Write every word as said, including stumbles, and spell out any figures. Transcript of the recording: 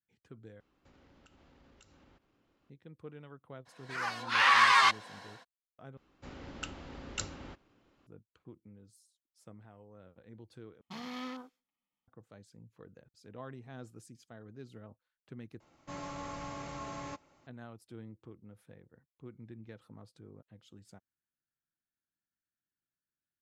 to bear. He can put in a request with Iran. I don't that Putin is somehow uh, able to sacrificing for this. It already has the ceasefire with Israel to make it, and now it's doing Putin a favor. Putin didn't get Hamas to actually sign.